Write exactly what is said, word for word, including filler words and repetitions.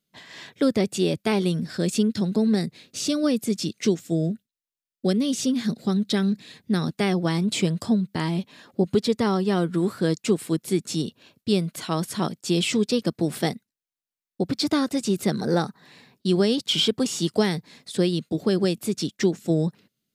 路德姐带领核心同工们先为自己祝福。我内心很慌张，脑袋完全空白，我不知道要如何祝福自己，便草草结束这个部分。我不知道自己怎么了，以为只是不习惯，所以不会为自己祝福，